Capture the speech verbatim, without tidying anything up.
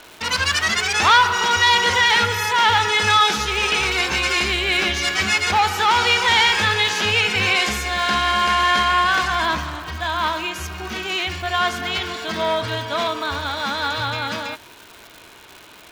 Tvog doma